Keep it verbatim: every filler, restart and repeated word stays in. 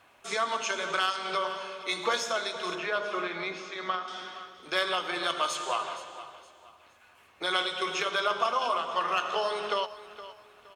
Stiamo celebrando in questa liturgia solennissima della veglia pasquale. Nella liturgia della parola, col racconto